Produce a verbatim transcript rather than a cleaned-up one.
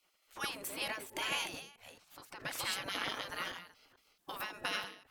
få inse att det är som ska betjäna andra. Och vem bär